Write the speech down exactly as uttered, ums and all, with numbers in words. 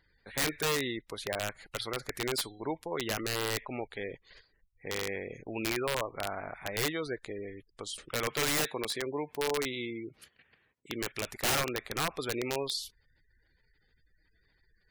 gente y pues ya personas que tienen su grupo, y ya me he como que eh, unido a, a ellos, de que pues el otro día conocí un grupo y, y me platicaron de que no, pues venimos